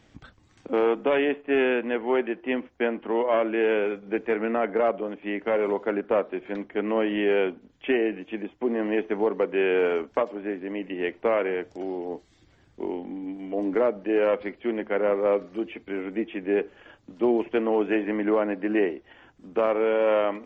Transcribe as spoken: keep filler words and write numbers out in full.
Da, este nevoie de timp pentru a le determina gradul în fiecare localitate, fiindcă noi, ce, de ce dispunem, este vorba de patruzeci de mii de hectare cu un grad de afecțiune care ar aduce prejudicii de două sute nouăzeci de milioane de lei. Dar